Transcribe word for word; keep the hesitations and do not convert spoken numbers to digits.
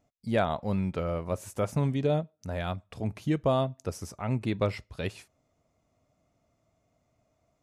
Ja, und äh, was ist das nun wieder? Naja, trunkierbar, das ist Angebersprech.